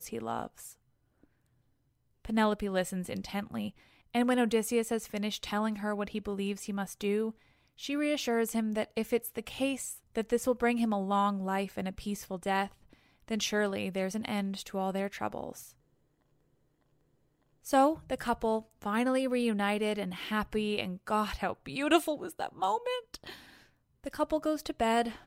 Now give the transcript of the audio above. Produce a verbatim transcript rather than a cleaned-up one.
he loves. Penelope listens intently, and when Odysseus has finished telling her what he believes he must do, she reassures him that if it's the case that this will bring him a long life and a peaceful death, then surely there's an end to all their troubles. So the couple, finally reunited and happy, and God, how beautiful was that moment! The couple goes to bed,